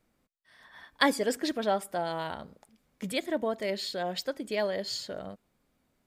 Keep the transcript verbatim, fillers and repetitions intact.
Ася, расскажи, пожалуйста, где ты работаешь, что ты делаешь?